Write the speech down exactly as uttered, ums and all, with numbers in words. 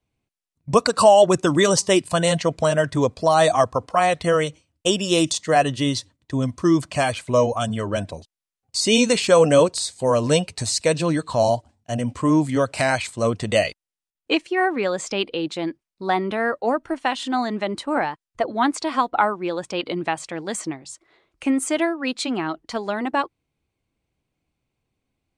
Book a call with the Real Estate Financial Planner to apply our proprietary eighty-eight strategies to improve cash flow on your rentals. See the show notes for a link to schedule your call and improve your cash flow today. If you're a real estate agent, lender, or professional in Ventura that wants to help our real estate investor listeners, consider reaching out to learn about